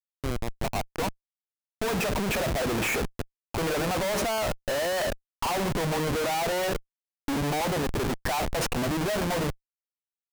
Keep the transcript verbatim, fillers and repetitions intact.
può già cominciare a fare delle scelte. Quindi la prima cosa è automonitorare il modo, mettere su carta, schematizzare il modo